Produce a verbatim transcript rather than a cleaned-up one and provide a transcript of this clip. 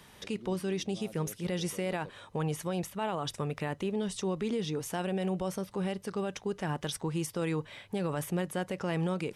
pozorišnih i filmskih režisera. On je svojim stvaralaštvom i kreativnošću obilježio savremenu bosansko-hercegovačku teatarsku historiju. Njegova smrt zatekla je mnoge